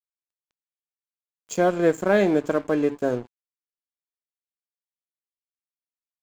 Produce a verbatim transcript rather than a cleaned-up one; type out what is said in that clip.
Чарли Фрай и Метрополитен.